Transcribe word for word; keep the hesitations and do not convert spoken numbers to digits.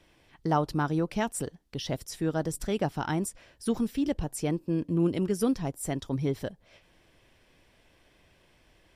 Laut Mario Kerzel, Geschäftsführer des Trägervereins, suchen viele Patienten nun im Gesundheitszentrum Hilfe.